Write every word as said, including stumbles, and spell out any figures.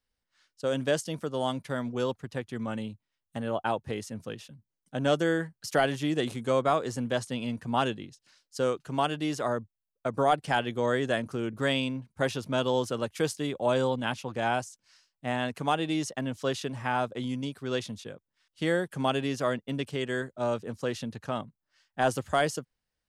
So investing for the long term will protect your money and it'll outpace inflation. Another strategy that you could go about is investing in commodities. So commodities are a broad category that include grain, precious metals, electricity, oil, natural gas, and commodities and inflation have a unique relationship. Here, commodities are an indicator of inflation to come. As the price of